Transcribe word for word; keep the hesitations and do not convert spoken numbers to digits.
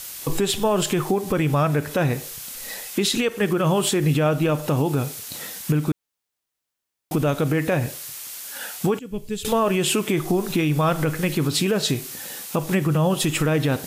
بپتسمہ اور اس کے خون پر ایمان رکھتا ہے، اس لیے اپنے گناہوں سے نجات یافتہ ہوگا، بالکل خدا کا بیٹا ہے۔ وہ جو بپتسمہ اور یسوع کے خون کے ایمان رکھنے کے وسیلہ سے اپنے گناہوں سے چھڑائے جاتے